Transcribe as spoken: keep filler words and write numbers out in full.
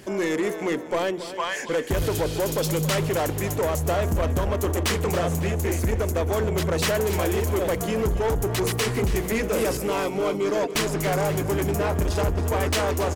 Рифмы, панч, ракету вот-вот пошлет нахер орбиту, оставив потом от битум разбитый. С видом довольным и прощальной молитвой покину толпу пустых индивидов. Я знаю, мой мирок не за горами, в иллюминатор сжаты, поедаю глаза.